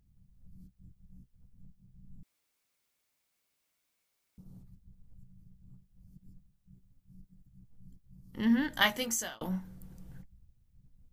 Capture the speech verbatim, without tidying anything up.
Mm-hmm, I think so.